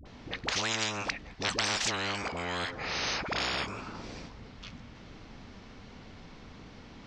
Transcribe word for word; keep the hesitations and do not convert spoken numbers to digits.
cleaning their bathroom or um,